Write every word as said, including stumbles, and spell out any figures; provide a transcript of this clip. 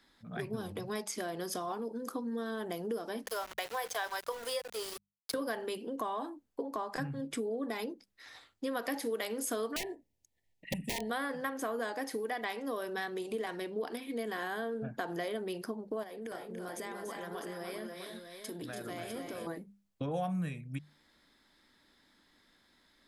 nó Đúng ảnh rồi, hưởng. đánh ngoài trời nó gió nó cũng không ờ, đánh được ấy. Thường đánh ngoài trời ngoài công viên thì chỗ gần mình cũng có cũng có Ừ. các chú đánh. Nhưng mà các chú đánh sớm lắm. Tầm ờ, năm sáu giờ các chú đã đánh rồi mà mình đi làm về muộn ấy nên là À, tầm đấy là mình không có đánh được. Nhưng mà ra muộn là mọi người ờ, chuẩn bị về rồi. tối om thì mình